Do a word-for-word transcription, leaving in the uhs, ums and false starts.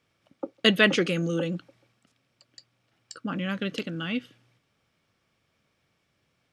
adventure game looting. Come on, you're not going to take a knife?